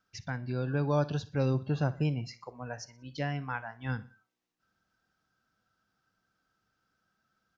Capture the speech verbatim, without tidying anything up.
expandió luego a otros productos afines, como la semilla de marañón.